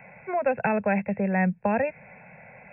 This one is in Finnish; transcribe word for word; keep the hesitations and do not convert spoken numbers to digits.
Muutos alkoi ehkä silleen pari